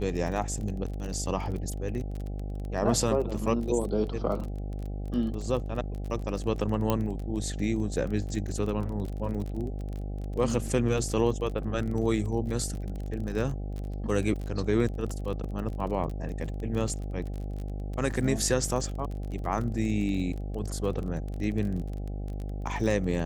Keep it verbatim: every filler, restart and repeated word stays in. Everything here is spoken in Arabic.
بالنسبة لي يعني أحسن من باتمان الصراحة بالنسبة لي. يعني لا مثلا كنت سبايدر مان اتفرجت له وضعيته فعلا. امم بالظبط، أنا كنت اتفرجت على سبايدر مان واحد و اتنين و تلاتة وذا أميزنج سبايدر مان واحد و اتنين، وآخر فيلم يا اسطى اللي هو سبايدر مان نو واي هوم. يا اسطى كان الفيلم ده كانوا جايب كانوا جايبين التلات سبايدر مانات مع بعض، يعني كان الفيلم يا اسطى فاجر. فأنا كان اه نفسي يا اسطى أصحى يبقى عندي قوة سبايدر مان دي من أحلامي يعني.